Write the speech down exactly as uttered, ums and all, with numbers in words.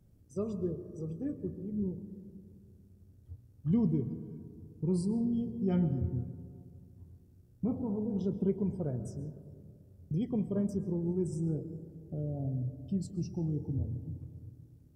Завжди, завжди потрібні люди розумні і амбітні. Ми провели вже три конференції. Дві конференції провели з е, Київською школою економіки.